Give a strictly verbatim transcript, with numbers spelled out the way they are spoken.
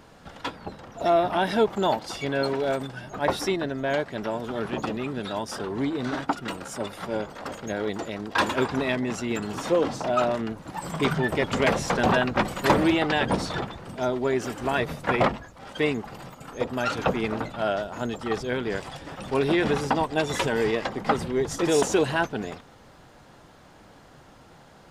Uh, I hope not. You know, um, I've seen in America and or in England also reenactments of, uh, you know, in, in, in open-air museums. Um, people get dressed and then they reenact uh, ways of life they think it might have been uh, a hundred years earlier. Well, here this is not necessary yet because we're still, it's still happening.